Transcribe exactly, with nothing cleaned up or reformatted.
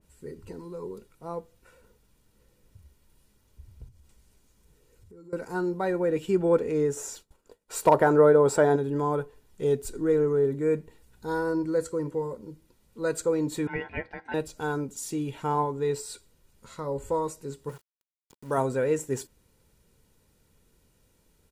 Fade can lower up. Real good. And by the way, the keyboard is stock Android or CyanogenMod. It's really really good. And let's go important. Let's go into it and see how this, how fast this browser is. This